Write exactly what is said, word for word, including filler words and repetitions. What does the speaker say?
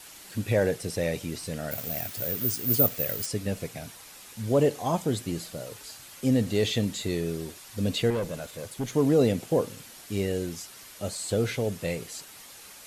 compared it to, say, a Houston or an Atlanta. It was it was up there. It was significant. What it offers these folks, in addition to the material benefits, which were really important, is a social base.